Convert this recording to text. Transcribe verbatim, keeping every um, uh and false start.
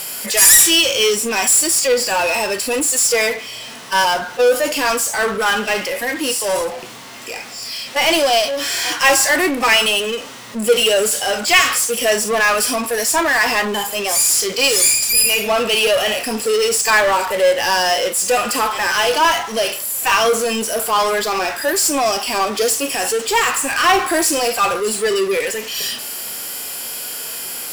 Jaxie is my sister's dog. I have a twin sister. Uh, both accounts are run by different people. Yeah. But anyway, I started Vining videos of Jax because when I was home for the summer, I had nothing else to do. We made one video and it completely skyrocketed. Uh, it's Don't Talk Now. I got like thousands of followers on my personal account just because of Jax, and I personally thought it was really weird. It's like,